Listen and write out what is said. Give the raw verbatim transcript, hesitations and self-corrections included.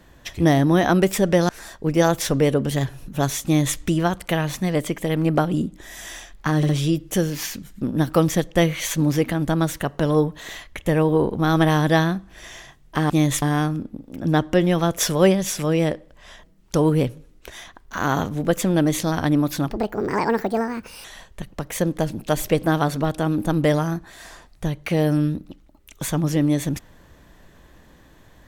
Ne, moje ambice byla udělat sobě dobře. Vlastně zpívat krásné věci, které mě baví. A žít na koncertech s muzikantama, s kapelou, kterou mám ráda. A naplňovat svoje, svoje touhy. A vůbec jsem nemyslela ani moc na publikum, ale ono chodilo. A... Tak pak jsem, ta, ta zpětná vazba tam, tam byla, tak um, samozřejmě jsem